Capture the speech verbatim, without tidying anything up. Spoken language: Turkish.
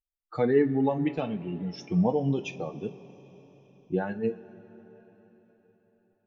Kaleye bulan bir tane düzgün şutum var. Onu da çıkardı. Yani